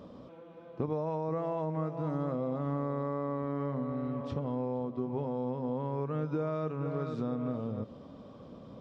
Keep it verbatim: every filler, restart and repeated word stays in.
دوباره آمدم تا دوباره در بزنم.